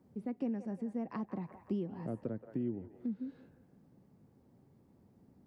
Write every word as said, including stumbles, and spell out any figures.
Esa que nos hace ser atractivas. Atractivo. Uh-huh.